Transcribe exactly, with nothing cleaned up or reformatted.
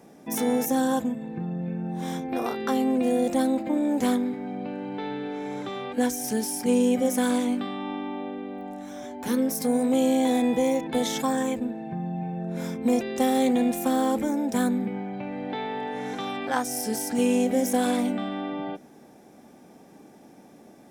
zu sagen, nur ein Gedanken, dann lass es Liebe sein. Kannst du mir ein Bild beschreiben mit deinen Farben, dann lass es Liebe sein.